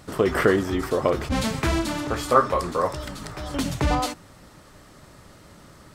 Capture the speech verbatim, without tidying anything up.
Play Crazy Frog. Press start button, bro.